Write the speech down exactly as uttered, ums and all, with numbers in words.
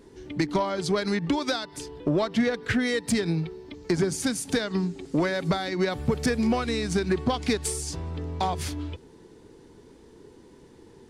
Because when we do that, what we are creating is a system whereby we are putting monies in the pockets of